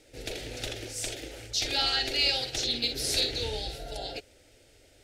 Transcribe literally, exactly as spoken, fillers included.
Tu as anéanti mes pseudo-enfants.